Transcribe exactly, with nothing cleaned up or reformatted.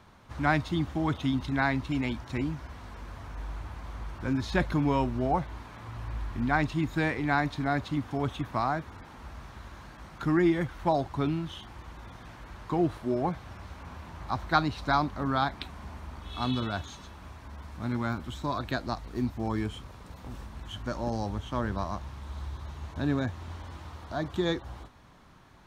nineteen fourteen to nineteen eighteen. Then the Second World War in nineteen thirty-nine to nineteen forty-five. Korea, Falklands, Gulf War, Afghanistan, Iraq, and the rest. Anyway, I just thought I'd get that in for you. It's a bit all over, sorry about that. Anyway, thank you.